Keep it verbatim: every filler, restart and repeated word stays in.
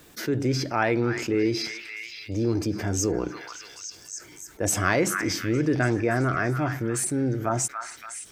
für dich eigentlich die und die Person. Das heißt, ich würde dann gerne einfach wissen, was